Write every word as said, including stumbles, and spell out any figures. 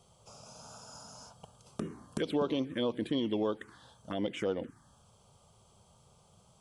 It's working, and it'll continue to work. I'll make sure I don't